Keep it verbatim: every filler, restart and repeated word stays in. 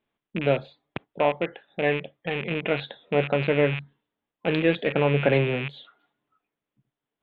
Thus, profit, rent, and interest were considered unjust economic arrangements.